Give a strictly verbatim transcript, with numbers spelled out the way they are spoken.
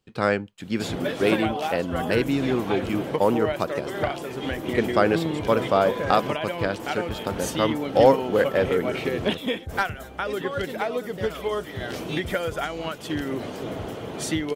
time to give us a good rating and maybe a little review on your podcast app. You can find us on Spotify, Apple Podcasts, Circus Talk dot com, or wherever you should. I don't know. I look at pitch, I look at Pitchfork because I want to see what